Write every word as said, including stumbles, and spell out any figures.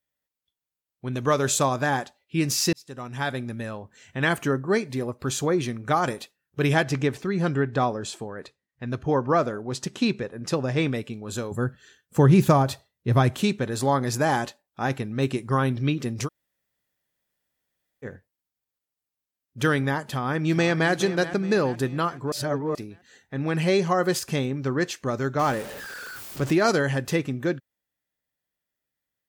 When the brother saw that, he insisted on having the mill, and after a great deal of persuasion got it, but he had to give three hundred dollars for it, and the poor brother was to keep it until the haymaking was over, for he thought, if I keep it as long as that, I can make it grind meat and drink. During that time, you may imagine that the mill did not grow empty, and when hay harvest came, the rich brother got it, but the other had taken good